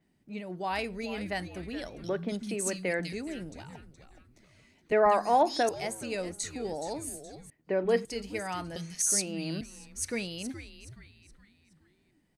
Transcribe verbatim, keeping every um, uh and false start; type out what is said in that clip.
You know, why reinvent the wheel? Look and see what they're doing well. There are also S E O tools. They're listed here on the screen. Screen.